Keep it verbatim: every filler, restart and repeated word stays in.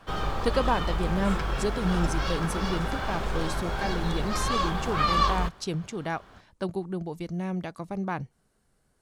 Thưa các bạn, tại Việt Nam, giữa tình hình dịch bệnh diễn biến phức tạp với số ca lây nhiễm siêu biến chủng Delta chiếm chủ đạo, Tổng cục Đường bộ Việt Nam đã có văn bản